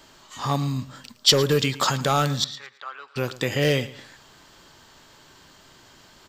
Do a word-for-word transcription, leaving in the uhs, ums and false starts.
हम चौधरी खानदान से ताल्लुक़ रखते हैं।